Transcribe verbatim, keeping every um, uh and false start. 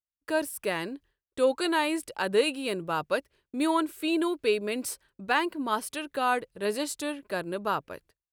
کَر scan tokenized ادٲیگین باپتھ میون Fino payments bank master card register کرنہٕ باپتھ۔